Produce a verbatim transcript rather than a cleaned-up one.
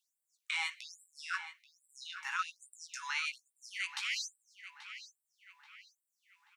and that I delayed again.